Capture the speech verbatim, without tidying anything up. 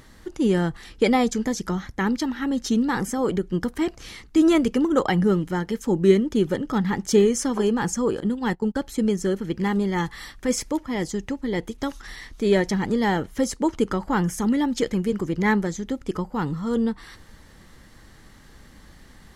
Thì uh, hiện nay chúng ta chỉ có tám trăm hai mươi chín mạng xã hội được cấp phép. Tuy nhiên thì cái mức độ ảnh hưởng và cái phổ biến thì vẫn còn hạn chế so với mạng xã hội ở nước ngoài cung cấp xuyên biên giới vào Việt Nam như là Facebook hay là YouTube hay là TikTok. Thì uh, chẳng hạn như là Facebook thì có khoảng sáu mươi lăm triệu thành viên của Việt Nam và YouTube thì có khoảng hơn